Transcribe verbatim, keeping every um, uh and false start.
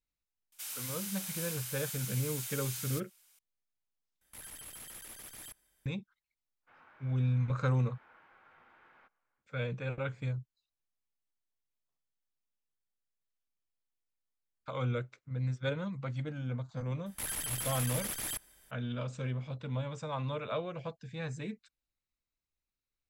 المهم إن إحنا كده الفراخ البانيه والكده والصدور إيه؟ والمكرونة. فأنت إيه رأيك فيها؟ هقول لك بالنسبة لنا بجيب المكرونة بحطها على النار. على سوري، بحط المية مثلا على النار الأول وأحط فيها زيت